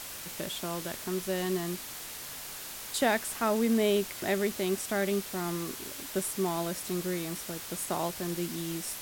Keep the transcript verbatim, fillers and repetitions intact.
official that comes in and checks how we make everything, starting from the smallest ingredients like the salt and the yeast